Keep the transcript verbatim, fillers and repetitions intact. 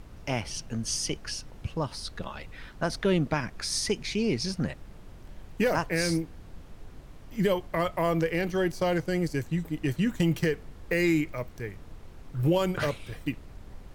S and six Plus guy. That's going back six years, isn't it? Yeah, That's... and you know, uh, on the Android side of things, if you if you can get a update, one update,